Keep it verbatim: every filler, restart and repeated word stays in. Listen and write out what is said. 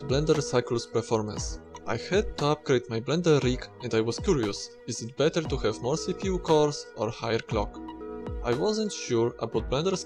Blender Cycles Performance. I had to upgrade my Blender rig and I was curious, is it better to have more C P U cores or higher clock? I wasn't sure about Blender's